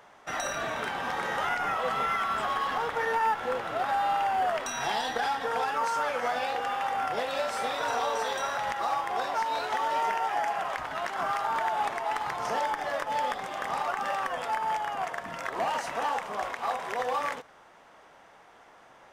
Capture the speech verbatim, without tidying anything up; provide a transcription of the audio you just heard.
And down the final straightaway, it is Stephen Holzinger of Lindsay Collegiate. Xavier King of Pickering. Ross Beltran of Lowell.